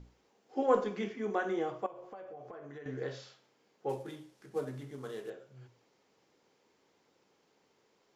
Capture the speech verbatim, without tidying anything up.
Who want to give you money? Uh, five point five million U S for free. People want to give you money like that.